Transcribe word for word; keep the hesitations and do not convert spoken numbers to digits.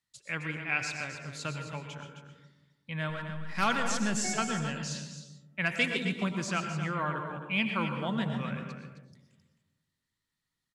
every aspect of Southern culture. You know, and how did Smith's Southernness, and I think that you point this out in your article, and her womanhood